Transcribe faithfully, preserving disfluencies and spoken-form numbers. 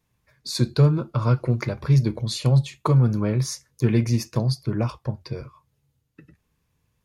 Ce tome raconte la prise de conscience du Commonwealth de l'existence de l'Arpenteur.